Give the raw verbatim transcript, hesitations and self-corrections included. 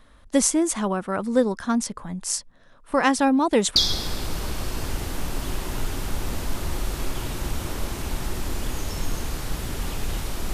This is, however, of little consequence, for as our mothers